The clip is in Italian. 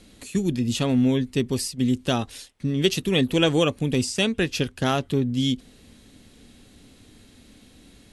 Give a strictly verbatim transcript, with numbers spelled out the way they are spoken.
chiude, diciamo, molte possibilità. Invece tu nel tuo lavoro appunto hai sempre cercato di